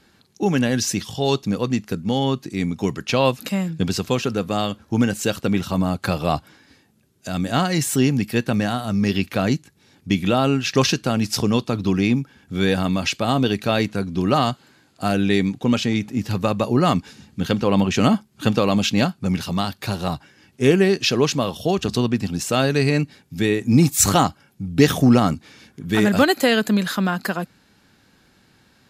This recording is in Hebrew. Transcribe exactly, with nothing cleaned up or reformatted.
הוא מנהל שיחות מאוד מתקדמות עם גורבצ'וב, כן. ובסופו של דבר הוא מנצח את המלחמה הקרה. המאה ה-עשרים נקראת המאה האמריקאית, בגלל שלושת הניצחונות הגדולים, וההשפעה האמריקאית הגדולה, על כל מה שהתהווה בעולם. מלחמת העולם הראשונה, מלחמת העולם השנייה, והמלחמה הקרה. אלה שלוש מערכות שארצות הברית נכנסה אליהן, וניצחה בכולן. אבל בוא נתאר את המלחמה הקרה.